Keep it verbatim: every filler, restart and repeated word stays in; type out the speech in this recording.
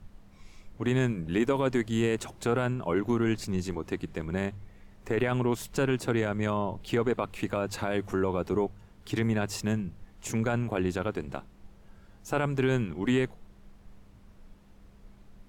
우리는 리더가 되기에 적절한 얼굴을 지니지 못했기 때문에 대량으로 숫자를 처리하며 기업의 바퀴가 잘 굴러가도록 기름이나 치는 중간 관리자가 된다. 사람들은 우리의